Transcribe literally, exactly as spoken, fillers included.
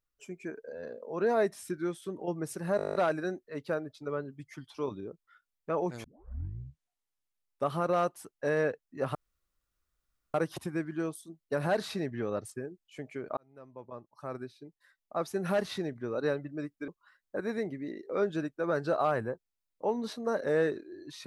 Çünkü e, oraya ait hissediyorsun. O mesela her ailenin e, kendi içinde bence bir kültürü oluyor. Ya o Evet. kü- daha rahat e, ya, hareket edebiliyorsun. Yani her şeyini biliyorlar senin. Çünkü annen, baban, kardeşin. Abi senin her şeyini biliyorlar. Yani bilmedikleri. Ya dediğin gibi öncelikle bence aile. Onun dışında e,